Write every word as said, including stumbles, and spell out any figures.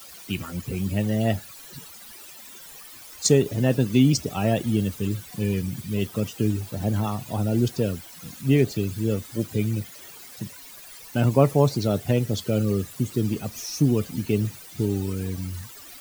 Det er mange penge. Han er, selv, han er den rigeste ejer i N F L øh, med et godt stykke, så han har, og han har lyst til at virke til at bruge pengene. Så man kan godt forestille sig, at Panthers gør noget fuldstændig absurd igen på, øh,